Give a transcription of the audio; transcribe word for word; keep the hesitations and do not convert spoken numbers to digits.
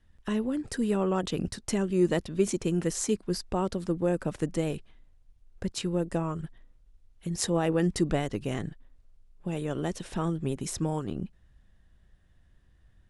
I went to your lodging to tell you that visiting the sick was part of the work of the day, but you were gone, and so I went to bed again, where your letter found me this morning.